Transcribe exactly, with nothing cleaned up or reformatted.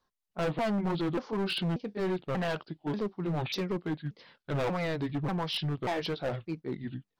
اول مجاز فروشی که برید و نقدی کل پول ماشین رو بدید و نمایندگی با ماشین رو در جا تحویل بگیرید.